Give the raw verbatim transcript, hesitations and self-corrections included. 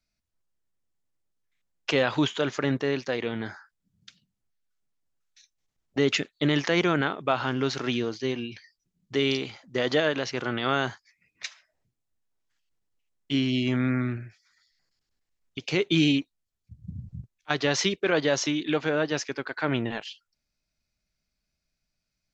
Queda justo al frente del Tayrona. De hecho, en el Tayrona bajan los ríos del, de, de allá de la Sierra Nevada. Y, mm, ¿y qué? Y allá sí, pero allá sí, lo feo de allá es que toca caminar.